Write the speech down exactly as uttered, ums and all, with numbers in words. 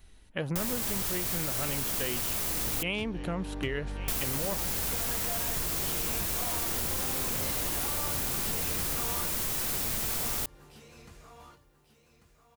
As numbers increase in the hunting stage, game becomes scarce and more.